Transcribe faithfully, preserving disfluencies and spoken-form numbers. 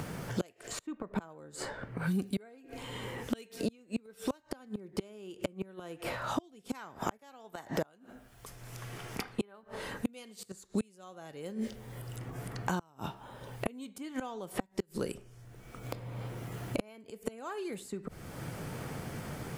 like superpowers, right? Like you, you reflect on your day and you're like, holy cow, I got all that done. You know, we managed to squeeze all that in. Uh, and you did it all effectively. And if they are your super